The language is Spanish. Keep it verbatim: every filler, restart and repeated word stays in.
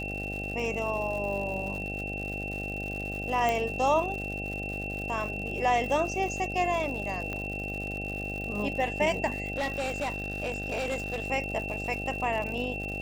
Pero la del Don también, la del Don sí sé que era de Miranda. Okay. Y perfecta, la que decía, es que eres perfecta, perfecta para mí,